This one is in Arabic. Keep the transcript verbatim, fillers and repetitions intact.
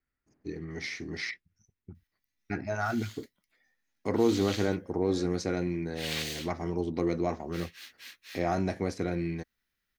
مش مش يعني عندك الرز مثلا، الرز مثلا آه، بعرف اعمل رز الابيض، بعرف اعمله. آه، عندك مثلا